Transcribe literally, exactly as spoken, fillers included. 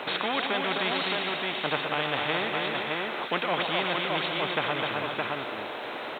Es ist gut, wenn du dich an das eine hältst und auch jenes nicht aus der Hand lässt.